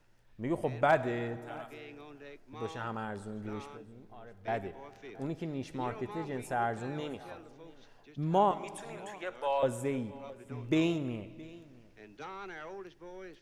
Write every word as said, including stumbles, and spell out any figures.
میگه خب بده باشه هم ارزون گیرش بدیم. آره بده. اونی که نیش مارکته جنس ارزون نمیخواد. ما میتونیم توی بازه‌ای بین